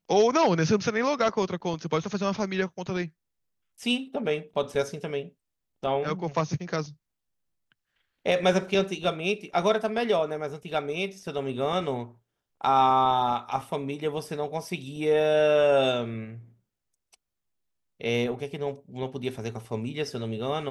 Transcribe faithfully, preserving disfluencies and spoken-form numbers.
Ou não, né? Você não precisa nem logar com a outra conta. Você pode só fazer uma família com a conta daí. Sim, também. Pode ser assim também. Então, É o que eu faço aqui em casa. é, mas é porque antigamente, agora tá melhor, né? Mas antigamente, se eu não me engano, a, a família você não conseguia. é, o que é que não, não podia fazer com a família, se eu não me engano?